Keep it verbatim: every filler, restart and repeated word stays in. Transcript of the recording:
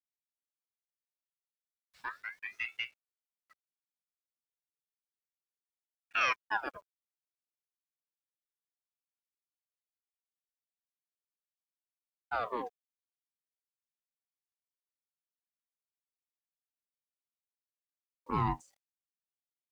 Evet.